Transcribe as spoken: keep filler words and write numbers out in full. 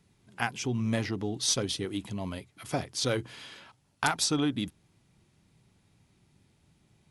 actual measurable socioeconomic effects. So absolutely